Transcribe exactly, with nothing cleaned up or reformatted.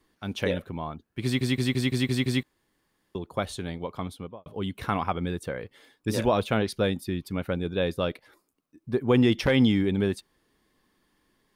and chain yeah. of command, because you because you because you because you because you because you still questioning what comes from above, or you cannot have a military. This yeah. is what I was trying to explain to to my friend the other day. Is like th when they train you in the military,